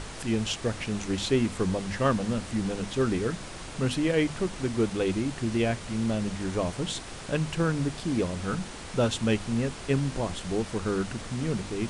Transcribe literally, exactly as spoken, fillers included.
the instructions received from Moncharmin a few minutes earlier, Mercier took the good lady to the acting manager's office and turned the key on her, thus making it impossible for her to communicate